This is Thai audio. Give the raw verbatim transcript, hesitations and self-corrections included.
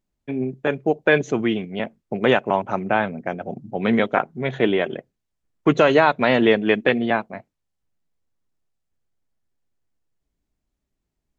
เต้นเต้นพวกเต้นสวิงเนี้ยผมก็อยากลองทำได้เหมือนกันแต่ผมผมไม่มีโอกาสไม่เคยเรียนเลยคุณจอยยากไหมอะเรียนเรียนเต้นนี่ยากไหม